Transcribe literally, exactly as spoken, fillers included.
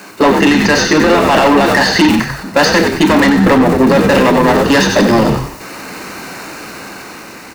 La utilització de la paraula cacic va ser activament promoguda per la monarquia espanyola.